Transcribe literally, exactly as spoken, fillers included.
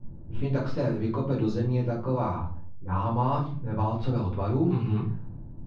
Tak se vykope do země taková jáma válcového tvaru. Mm-hmm.